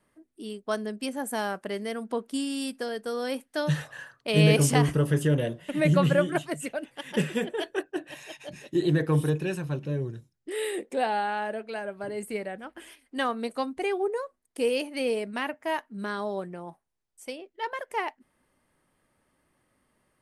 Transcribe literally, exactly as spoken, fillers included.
Y cuando empiezas a aprender un poquito de todo esto, Y me eh, compré un ya profesional. me Y me, compré un profesional. y, y me compré tres a falta de uno. Claro, claro, pareciera, ¿no? No, me compré uno que es de marca Maono, ¿sí? La marca